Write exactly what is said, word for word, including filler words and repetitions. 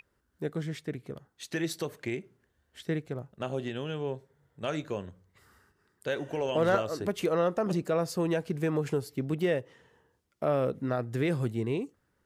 Jakože čtyři kila. čtyři stovky? čtyři kila. Na hodinu nebo na výkon? To je úkolová mzda. Počkej, ona nám tam říkala, jsou nějaké dvě možnosti. Buď je uh, na dvě hodiny,